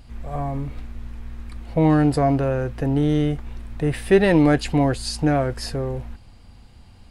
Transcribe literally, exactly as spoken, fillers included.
um, horns on the, the knee, they fit in much more snug. So